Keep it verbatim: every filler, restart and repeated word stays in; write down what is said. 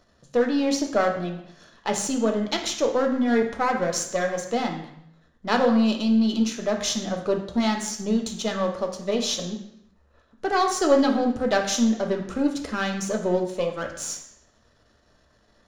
Thirty years of gardening, I see what an extraordinary progress there has been, not only in the introduction of good plants new to general cultivation, but also in the home production of improved kinds of old favorites.